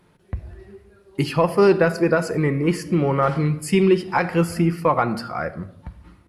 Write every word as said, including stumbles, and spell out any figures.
Ich hoffe, dass wir das in den nächsten Monaten ziemlich aggressiv vorantreiben.